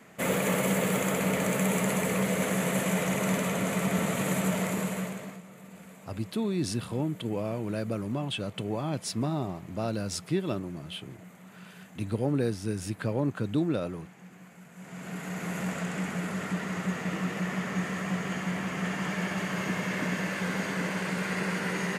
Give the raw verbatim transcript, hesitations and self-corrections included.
הביטוי זיכרון תרועה אולי בא לומר שהתרועה עצמה באה להזכיר לנו משהו, לגרום לאיזה זיכרון קדום לעלות.